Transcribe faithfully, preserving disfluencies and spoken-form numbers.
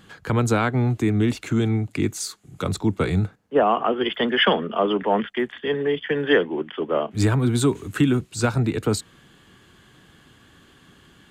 Kann man sagen, den Milchkühen geht's ganz gut bei Ihnen? Ja, also ich denke schon. Also bei uns geht es den Milchkühen sehr gut sogar. Sie haben sowieso viele Sachen, die etwas